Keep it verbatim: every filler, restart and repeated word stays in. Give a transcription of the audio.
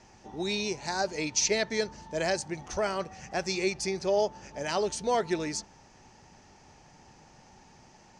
We have a champion that has been crowned at the eighteenth hole, and Alex Margulies